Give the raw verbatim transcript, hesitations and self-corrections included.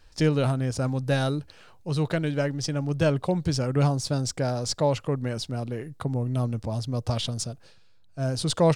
Tilder, han är så här modell. Och så åker han iväg med sina modellkompisar. Och då är han svenska Skarsgård med, som jag aldrig kommer ihåg namnet på. Han som har Tarzan sen. Så Skarsgård